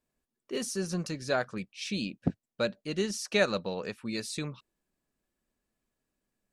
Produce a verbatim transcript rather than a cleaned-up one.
This isn't exactly cheap, but it is scalable if we assume